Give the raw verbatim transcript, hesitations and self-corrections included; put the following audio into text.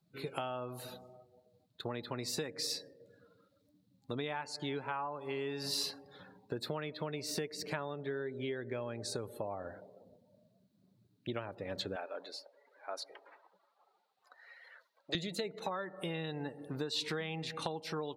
of twenty twenty-six. Let me ask you, how is the twenty twenty-six calendar year going so far? You don't have to answer that, I'll just ask it. Did you take part in the strange cultural